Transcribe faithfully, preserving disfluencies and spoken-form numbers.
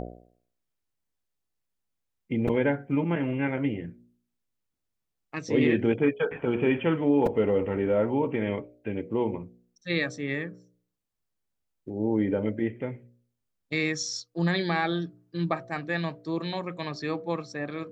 y no verás pluma en un ala mía. Así Oye, es. te hubiese dicho, te hubiese dicho el búho, pero en realidad el búho tiene, tiene pluma. Sí, así es. Uy, dame pista. Es un animal bastante nocturno, reconocido por ser